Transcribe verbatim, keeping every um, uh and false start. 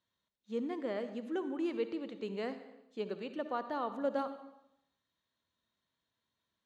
என்னங்க இவ்ளோ முடிய வெட்டி விட்டுட்டீங்க? எங்க வீட்ல பார்த்தா அவ்ளோதான்.